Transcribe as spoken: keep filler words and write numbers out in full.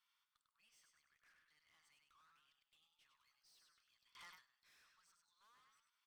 recently recruited as a guardian angel in Serbian heaven, was alive